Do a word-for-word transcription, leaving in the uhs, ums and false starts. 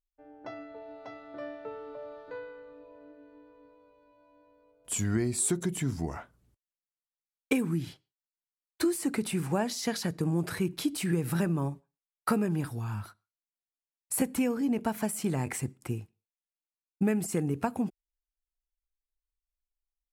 Tu es ce que tu vois. Eh oui, tout ce que tu vois cherche à te montrer qui tu es vraiment, comme un miroir. Cette théorie n'est pas facile à accepter, même si elle n'est pas complète.